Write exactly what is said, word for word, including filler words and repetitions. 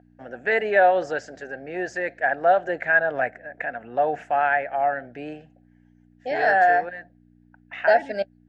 of the videos, listen to the music. I love the kind of like kind of lo-fi R and B feel yeah, to it. How definitely.